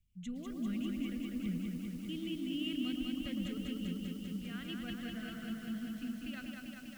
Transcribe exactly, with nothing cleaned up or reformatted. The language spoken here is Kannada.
ಜೋರ್ ಮಣಿ ಇಲ್ಲಿ ನೀರ್ ಮತ್ತ ಜೊತೆ ಬ್ಯಾನಿ ಬರ್ತದ ಚಿಂತಿ